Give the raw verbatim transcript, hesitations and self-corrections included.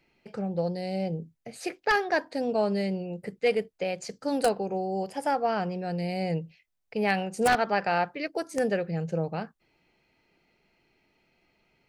그럼 너는 식당 같은 거는 그때그때 즉흥적으로 찾아봐? 아니면은 그냥 지나가다가 필 꽂히는 대로 그냥 들어가?